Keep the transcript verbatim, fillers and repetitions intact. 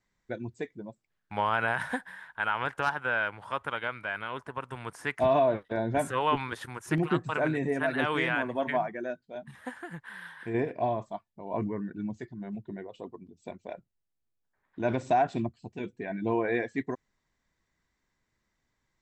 لا، موتوسيكل مثلا. ما انا انا عملت واحده مخاطره جامده يعني، انا قلت برضو موتوسيكل. اه يعني بس فاهم. هو مش موتوسيكل ممكن اكبر من تسالني هي الانسان قوي بعجلتين ولا يعني، باربع فاهم. عجلات، فاهم؟ ايه، اه صح، هو اكبر من الموتوسيكل، ممكن ما يبقاش اكبر من الانسان فعلا. لا بس عاش انك خاطرت، يعني اللي هو ايه، في